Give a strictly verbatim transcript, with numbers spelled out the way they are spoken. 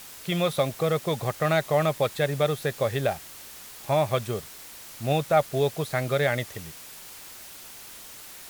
ହାକିମ ଶଙ୍କରକୁ ଘଟଣା କ'ଣ ପଚାରିବାରୁ ସେ କହିଲା, ହଁ ହଜୁର, ମୁଁ ତା ପୁଅକୁ ସାଙ୍ଗରେ ଆଣିଥିଲି ।